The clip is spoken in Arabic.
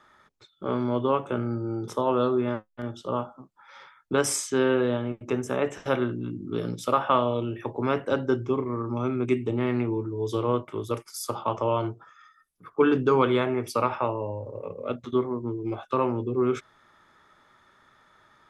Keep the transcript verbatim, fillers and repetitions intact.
الموضوع كان صعب أوي يعني بصراحة. بس آه، يعني كان ساعتها ال- يعني بصراحة الحكومات أدت دور مهم جدا يعني، والوزارات ووزارة الصحة طبعا في كل الدول يعني بصراحة أدوا دور محترم ودور